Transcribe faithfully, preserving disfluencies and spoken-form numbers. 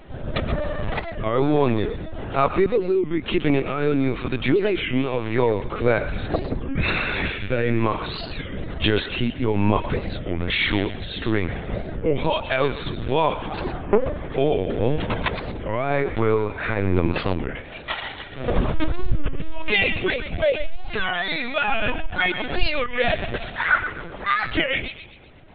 I warn you, our people will be keeping an eye on you for the duration of your quest. They must just keep your Muppets on a short string. Or else what? Or I will hang them somewhere. Wait, wait, wait. Sorry, uh, I feel that. Okay.